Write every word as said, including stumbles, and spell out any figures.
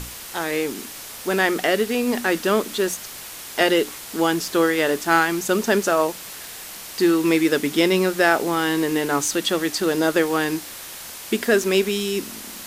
I, when I'm editing, I don't just edit one story at a time. Sometimes I'll do maybe the beginning of that one and then I'll switch over to another one because maybe